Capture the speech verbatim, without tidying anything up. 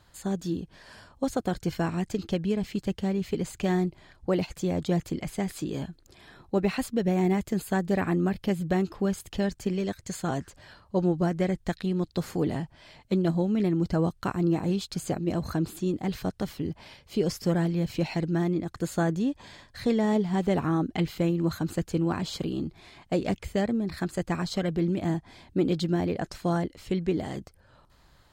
الاقتصادي وسط ارتفاعات كبيرة في تكاليف الإسكان والاحتياجات الأساسية. وبحسب بيانات صادرة عن مركز بنك ويست كيرتل للاقتصاد ومبادرة تقييم الطفولة، إنه من المتوقع أن يعيش تسعمائة وخمسين ألف طفل في أستراليا في حرمان اقتصادي خلال هذا العام ألفين وخمسة وعشرين، أي أكثر من خمسة عشر بالمئة من إجمالي الأطفال في البلاد.